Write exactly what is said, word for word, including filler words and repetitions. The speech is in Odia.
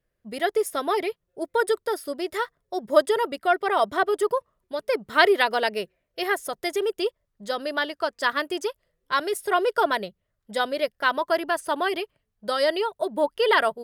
ବିରତି ସମୟରେ ଉପଯୁକ୍ତ ସୁବିଧା ଓ ଭୋଜନ ବିକଳ୍ପର ଅଭାବ ଯୋଗୁଁ ମୋତେ ଭାରି ରାଗ ଲାଗେ। ଏହା ସତେ ଯେମିତି ଜମି ମାଲିକ ଚାହାନ୍ତି ଯେ ଆମେ ଶ୍ରମିକମାନେ ଜମିରେ କାମ କରିବା ସମୟରେ ଦୟନୀୟ ଓ ଭୋକିଲା ରହୁ।